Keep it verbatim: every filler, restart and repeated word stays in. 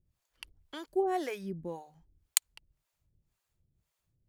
Ŋkua le yibɔ.